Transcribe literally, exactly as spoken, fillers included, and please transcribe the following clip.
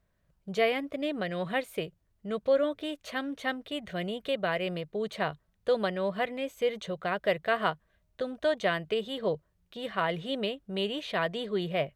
जयंत ने मनोहर से, नूपुरों की छम छम की ध्वनि के बारे में पूछा, तो मनोहर ने सिर झुकाकर कहा, तुम तो जानते ही हो, कि हाल ही में मेरी शादी हुई है.